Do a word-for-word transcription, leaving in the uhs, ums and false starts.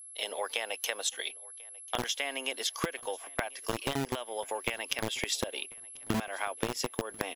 in organic chemistry. Understanding it is critical for practically any level of organic chemistry study, no matter how basic or advanced.